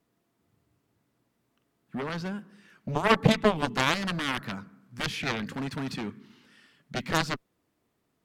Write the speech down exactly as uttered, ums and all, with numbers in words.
You realize that? More people will die in America this year in twenty twenty-two because of